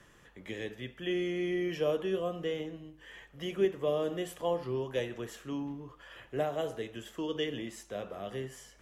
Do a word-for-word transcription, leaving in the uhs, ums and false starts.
Gret vi plija dur an den, digwet van estranjour gaet vwes flour, la ras deiz deus four de list a bares.